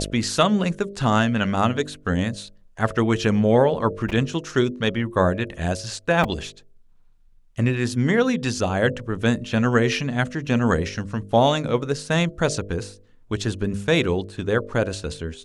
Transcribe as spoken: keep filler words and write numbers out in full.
must be some length of time and amount of experience, after which a moral or prudential truth may be regarded as established. And it is merely desired to prevent generation after generation from falling over the same precipice which has been fatal to their predecessors.